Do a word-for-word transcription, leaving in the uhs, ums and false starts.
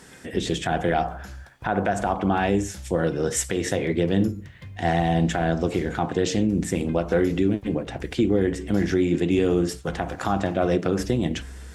It's just trying to figure out how to best optimize for the space that you're given and trying to look at your competition and seeing what they're doing, what type of keywords, imagery, videos, what type of content are they posting, and